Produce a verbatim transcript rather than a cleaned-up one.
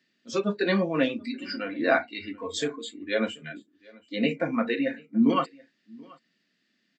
Nosotros tenemos una institucionalidad, que es el Consejo de Seguridad Nacional, que en estas materias no